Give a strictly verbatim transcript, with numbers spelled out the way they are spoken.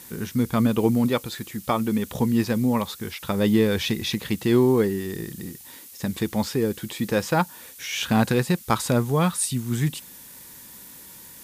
Je me permets de rebondir parce que tu parles de mes premiers amours lorsque je travaillais chez, chez Criteo et les, ça me fait penser tout de suite à ça. Je serais intéressé par savoir si vous utilisez